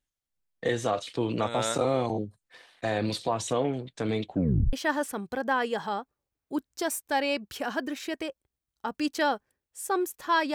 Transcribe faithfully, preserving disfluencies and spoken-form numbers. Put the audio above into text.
exato, tipo, Ah, natação, é, musculação também. एषः सम्प्रदायः उच्चस्तरेभ्यः दृश्यते, अपि च संस्थायाः